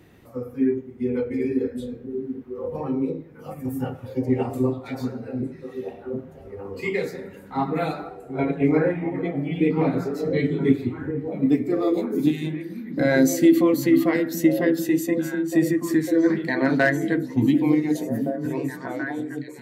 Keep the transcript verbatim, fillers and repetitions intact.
Dia pilih ya, তখন আমি আপনাকে আসলাম ঠিক আছে আমরা এবারে কি লেখা আছে সেটা একটু দেখি দেখতে পাবেন যে C four C five C five C six C six C seven canal diameter খুবই কমে গেছে এবং